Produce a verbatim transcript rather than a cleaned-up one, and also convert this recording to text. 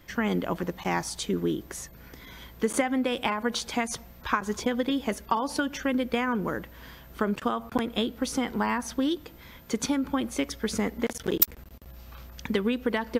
trend over the past two weeks. The seven-day average test positivity has also trended downward from twelve point eight percent last week to ten point six percent this week. The reproductive